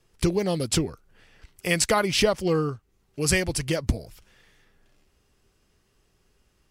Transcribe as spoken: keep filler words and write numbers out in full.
to win on the tour. And Scottie Scheffler was able to get both.